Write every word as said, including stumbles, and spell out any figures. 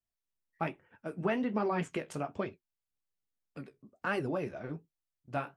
Like, when did my life get to that point? Either way, though, that